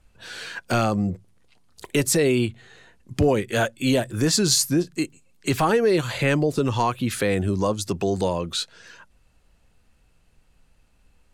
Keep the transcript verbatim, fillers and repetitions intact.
Um, it's a boy. Uh, yeah, this is this. If I'm a Hamilton hockey fan who loves the Bulldogs,